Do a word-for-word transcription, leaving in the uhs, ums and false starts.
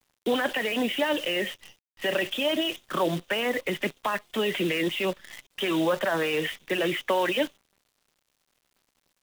una tarea inicial es, se requiere romper este pacto de silencio que hubo a través de la historia